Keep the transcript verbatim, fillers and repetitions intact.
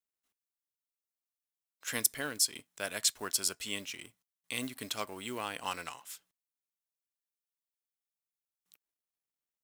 Transparency, that exports as a P N G, and you can toggle U I on and off.